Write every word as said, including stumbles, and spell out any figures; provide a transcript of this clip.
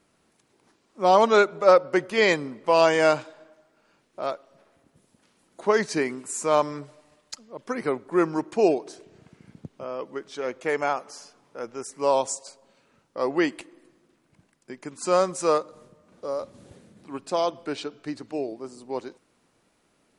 Now, I want to uh, begin by uh, uh, quoting some a pretty kind of grim report uh, which uh, came out uh, this last uh, week. It concerns uh, uh, retired Bishop Peter Ball. This is what it